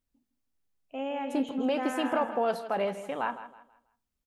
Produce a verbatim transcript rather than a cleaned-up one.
É, a Sem- gente não meio que sem dá. propósito, parece, sei lá.